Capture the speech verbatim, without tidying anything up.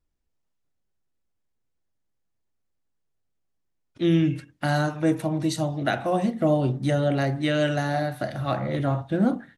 Ừ, à, về phòng thì Sòn cũng đã coi hết rồi, giờ là giờ là phải hỏi Rọt trước.